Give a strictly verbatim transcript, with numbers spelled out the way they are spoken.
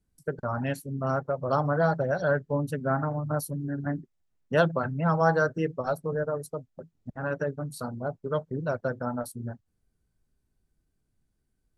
तो गाने सुन रहा था, बड़ा मजा आता है यार हेडफोन से गाना वाना सुनने में। यार बढ़िया आवाज आती है, बास वगैरह उसका बढ़िया रहता है, एकदम शानदार पूरा फील आता है गाना सुनने में।